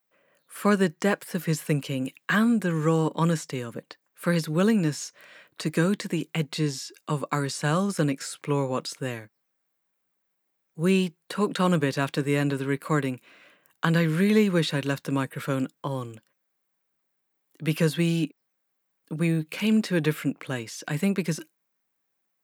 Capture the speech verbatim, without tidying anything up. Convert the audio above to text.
for the depth of his thinking and the raw honesty of it, for his willingness to go to the edges of ourselves and explore what's there. We talked on a bit after the end of the recording, and I really wish I'd left the microphone on, because we we came to a different place. I think because